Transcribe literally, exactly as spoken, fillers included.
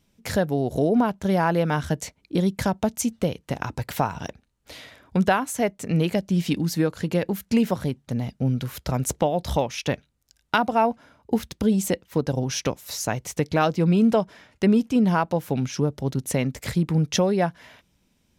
die Rohmaterialien machen, ihre Kapazitäten herabgefahren. Und das hat negative Auswirkungen auf die Lieferketten und auf die Transportkosten. Aber auch auf die Preise der Rohstoffe, sagt Claudio Minder, der Mitinhaber vom Schuhproduzent Kibun Choya.